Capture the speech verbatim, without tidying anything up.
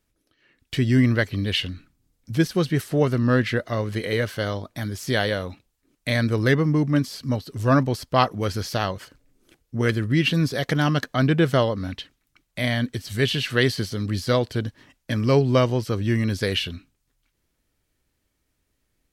to union recognition. This was before the merger of the A F L and the C I O, and the labor movement's most vulnerable spot was the South, where the region's economic underdevelopment and its vicious racism resulted in low levels of unionization.